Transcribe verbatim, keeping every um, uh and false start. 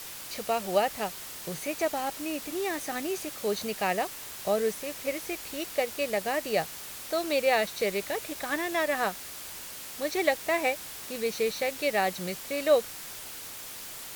छुपा हुआ था, उसे जब आपने इतनी आसानी से खोज निकाला और उसे फिर से ठीक करके लगा दिया तो मेरे आश्चर्य का ठिकाना न रहा। मुझे लगता है कि विशेषज्ञ राजमिस्त्री लोग